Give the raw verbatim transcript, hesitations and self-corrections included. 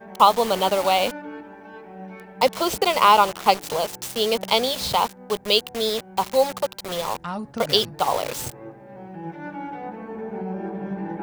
problem another way. I posted an ad on Craigslist seeing if any chef would make me a home-cooked meal for eight dollars.